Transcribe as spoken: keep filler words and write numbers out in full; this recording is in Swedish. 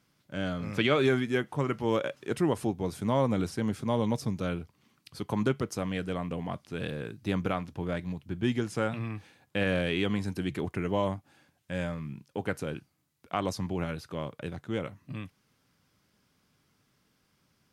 Um, mm. För jag, jag, jag kollade på, jag tror det var fotbollsfinalen eller semifinalen, något sånt där. Så kom det upp ett så här meddelande om att eh, det är en brand på väg mot bebyggelse. Mm. Eh, jag minns inte vilka orter det var. Eh, och att så här, alla som bor här ska evakuera. Mm.